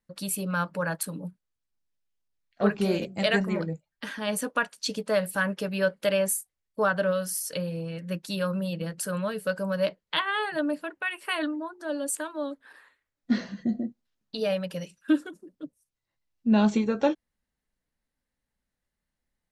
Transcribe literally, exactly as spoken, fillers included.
loquísima por Atsumo, Ok, porque era como entendible. ajá, esa parte chiquita del fan que vio tres cuadros eh, de Kiyomi y de Atsumo y fue como de, ah, la mejor pareja del mundo, los amo. Y ahí me quedé. No, sí, total.